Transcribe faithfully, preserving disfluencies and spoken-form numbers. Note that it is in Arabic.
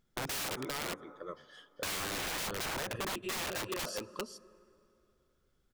تعرف الكلام. هي هي القصة